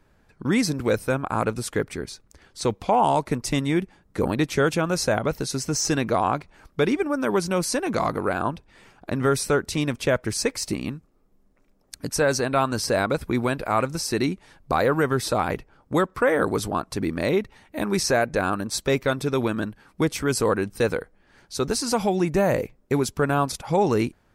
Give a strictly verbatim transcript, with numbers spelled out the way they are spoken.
reasoned with them out of the Scriptures. So Paul continued going to church on the Sabbath. This was the synagogue. But even when there was no synagogue around, in verse thirteen of chapter sixteen, it says, "And on the Sabbath we went out of the city by a riverside, where prayer was wont to be made, and we sat down and spake unto the women which resorted thither." So this is a holy day. It was pronounced holy